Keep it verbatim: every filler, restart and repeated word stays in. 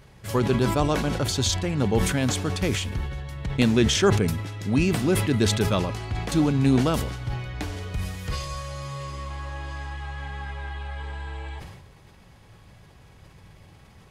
for the development of sustainable transportation. In Lidköping, we've lifted this development to a new level.